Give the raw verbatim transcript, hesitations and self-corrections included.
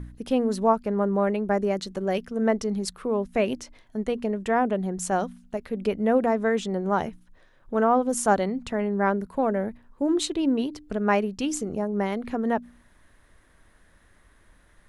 The king was walking one morning by the edge of the lake, lamenting his cruel fate, and thinking of drowning himself, that could get no diversion in life, when all of a sudden, turning round the corner, whom should he meet but a mighty decent young man coming up.